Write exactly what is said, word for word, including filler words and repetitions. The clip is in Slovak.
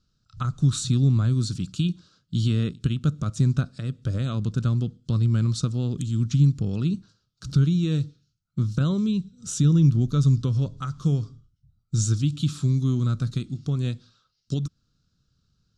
akú silu majú zvyky, je prípad pacienta é pé, alebo teda on bol plným menom sa volal Eugene Pauly, ktorý je veľmi silným dôkazom toho, ako zvyky fungujú na takej úplne pod